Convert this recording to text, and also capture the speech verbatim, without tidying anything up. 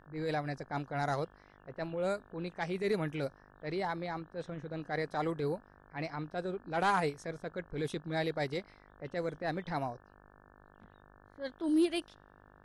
दिवे लावण्याचं काम करणार आहोत। त्याच्यामुळं कोणी काही जरी म्हटलं तरी आम्ही आमचं संशोधन कार्य चालू ठेवू आणि आमचा जो लढा आहे सरसकट फेलोशिप मिळाली पाहिजे त्याच्यावरती आम्ही ठाम आहोत। सर तुम्ही देखील